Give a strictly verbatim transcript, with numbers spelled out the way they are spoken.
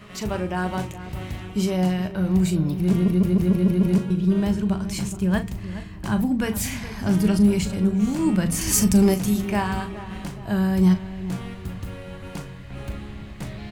třeba dodávat, že muži nikdy víme zhruba od šesti let a vůbec, a zdůrazňuji ještě jednou, vůbec se to netýká uh, nějak